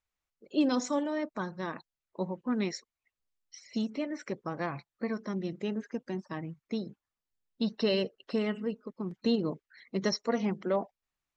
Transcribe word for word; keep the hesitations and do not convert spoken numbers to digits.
Y no solo de pagar, ojo con eso, sí tienes que pagar, pero también tienes que pensar en ti y qué, qué es rico contigo. Entonces, por ejemplo,